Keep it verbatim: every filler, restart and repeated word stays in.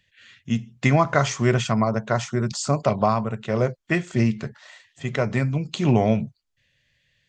E tem uma cachoeira chamada Cachoeira de Santa Bárbara, que ela é perfeita. Fica dentro de um quilombo.